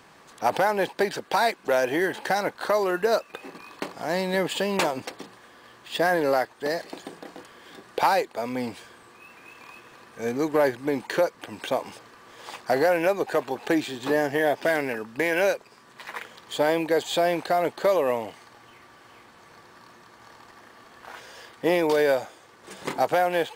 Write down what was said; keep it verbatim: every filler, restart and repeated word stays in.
I found this piece of pipe right here. It's kind of colored up. I ain't never seen nothing shiny like that. Pipe, I mean, it looks like it's been cut from something. I got another couple of pieces down here I found that are bent up. Same, got the same kind of color on. Anyway, uh, I found this